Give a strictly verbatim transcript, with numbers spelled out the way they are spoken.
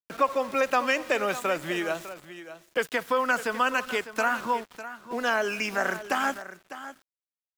completamente nuestras vidas. Es que fue una semana que trajo una libertad